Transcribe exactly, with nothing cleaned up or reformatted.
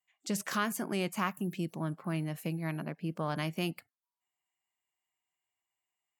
just constantly attacking people and pointing the finger at other people. And I think